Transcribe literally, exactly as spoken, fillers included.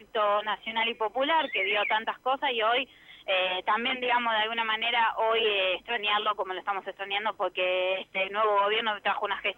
Nacional y Popular, que dio tantas cosas, y hoy eh, también, digamos, de alguna manera, hoy eh, extrañarlo como lo estamos extrañando, porque este nuevo gobierno trajo una gestión